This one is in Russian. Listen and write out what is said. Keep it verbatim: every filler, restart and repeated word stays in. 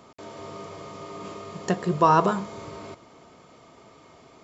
так и баба.